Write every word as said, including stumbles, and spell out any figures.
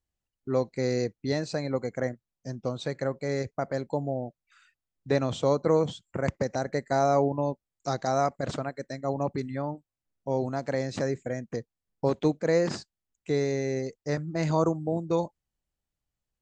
lo que piensan y lo que creen. Entonces creo que es papel como de nosotros respetar que cada uno, a cada persona que tenga una opinión o una creencia diferente. ¿O tú crees que es mejor un mundo